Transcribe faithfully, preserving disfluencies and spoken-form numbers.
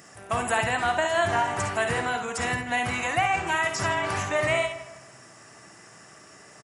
Und seid immer bereit, hört immer gut hin, wenn die Gelegenheit scheint. Wir leben